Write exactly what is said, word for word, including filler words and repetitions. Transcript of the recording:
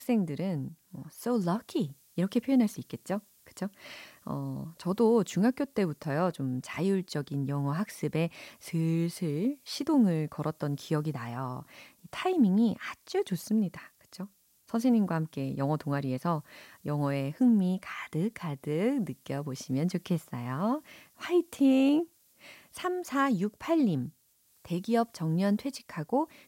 학생들은 뭐, so lucky 이렇게 표현할 수 있겠죠? 그죠? 어, 저도 중학교 때부터요, 좀 자율적인 영어 학습에 슬슬 시동을 걸었던 기억이 나요. 타이밍이 아주 좋습니다. 그죠? 선생님과 함께 영어 동아리에서 영어에 흥미 가득가득 느껴보시면 좋겠어요. 화이팅! 삼사육팔 님. 대기업 정년 퇴직하고